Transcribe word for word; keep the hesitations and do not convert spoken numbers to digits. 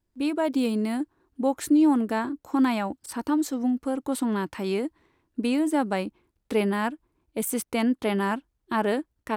बेबादियैनो बक्सनि अनगा खनायाव साथाम सुबुंफोर गसंना थायो, बेयो जाबाय ट्रेनार, एसिस्टेन्ट ट्रेनार आरो काट।